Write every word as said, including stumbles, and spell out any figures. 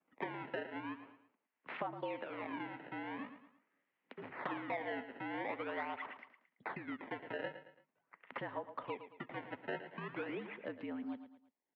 to help cope with the ways of dealing with